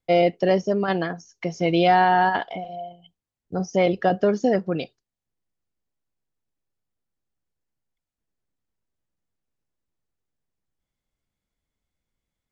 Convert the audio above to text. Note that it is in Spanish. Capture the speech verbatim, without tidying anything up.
eh, tres semanas, que sería, eh, no sé, el catorce de junio.